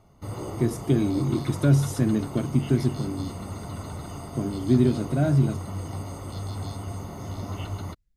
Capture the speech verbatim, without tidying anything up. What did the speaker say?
que es que, el, que estás en el cuartito ese con, con los vidrios atrás y las